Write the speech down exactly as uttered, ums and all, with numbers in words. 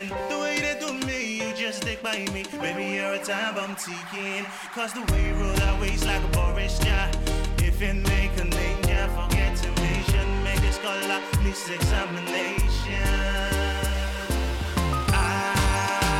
The way they do me, you just stick by me. Baby, you're a time bomb ticking. Cause the way you roll that waist like a Boris Jar. If it make a name, yeah, forget to mention. Make a scholar, this examination.